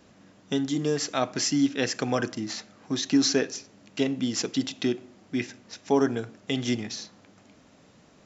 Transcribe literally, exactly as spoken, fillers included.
engineers are perceived as commodities whose skill sets can be substituted with foreigner engineers